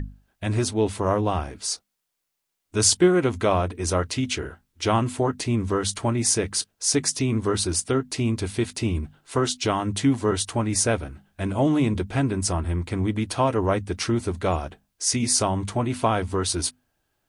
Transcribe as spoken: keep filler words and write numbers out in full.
and His will for our lives. The Spirit of God is our teacher, John fourteen verse twenty-six, sixteen verses thirteen to fifteen, First John two verse twenty-seven, and only in dependence on Him can we be taught aright the truth of God, see Psalm twenty-five verses